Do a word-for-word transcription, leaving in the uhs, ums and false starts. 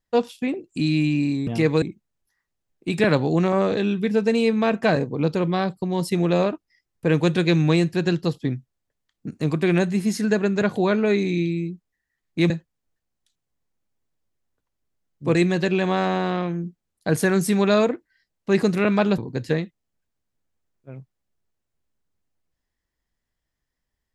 topspin y Ya. que pod- y claro, pues uno, el Virtua Tennis es más arcade, pues el otro es más como simulador, pero encuentro que es muy entrete el topspin. Encuentro que no es difícil de aprender a jugarlo y, y podéis meterle más, al ser un simulador, podéis controlar más los, ¿cachai? Claro.